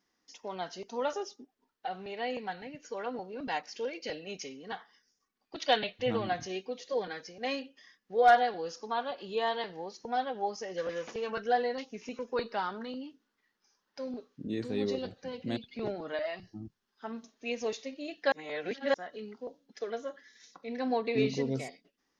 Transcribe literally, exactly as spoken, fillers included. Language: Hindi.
होना चाहिए थोड़ा सा। अब मेरा ये मानना है कि थोड़ा मूवी में बैक स्टोरी चलनी चाहिए ना, कुछ कनेक्टेड होना हाँ चाहिए, कुछ तो होना चाहिए। नहीं वो आ रहा है वो इसको मार रहा है, ये आ रहा है वो उसको मार रहा है, वो से जबरदस्ती का बदला ले रहा है, किसी को कोई काम नहीं है। तो ये तो सही मुझे बोला। लगता है कि मैं क्यों हो रहा है। हाँ, हम ये सोचते हैं कि ये कर रहे हैं, इनको थोड़ा सा इनका इनको मोटिवेशन क्या बस है।